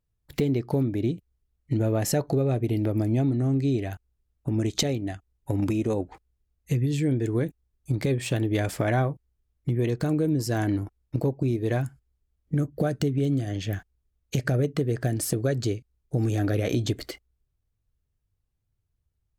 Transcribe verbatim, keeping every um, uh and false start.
kutendeka omubiri nibabaasa kuba babaire nibamanywa munonga omuri China omu bwire obu. Ebijumbirwe nk'ebishushani bya Faraho nibyoreka ngu emizaano nk'okwibira n'okukwata ebyenyanja ekaba etebekanisibwa gye omu ihanga rya Egypt.